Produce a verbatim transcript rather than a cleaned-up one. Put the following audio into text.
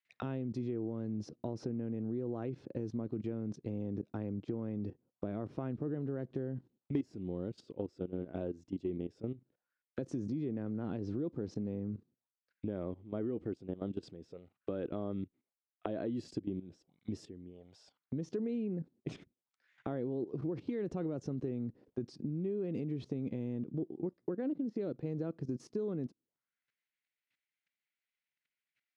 I am D J Ones, also known in real life as Michael Jones, and I am joined by our fine program director, Mason Morris, also known as D J Mason. That's his D J name, not his real person name. No, my real person name, I'm just Mason. But um, I, I used to be Mister Memes. Mister Mean! All right, well, we're here to talk about something that's new and interesting, and we're, we're kind of going to see how it pans out, because it's still in its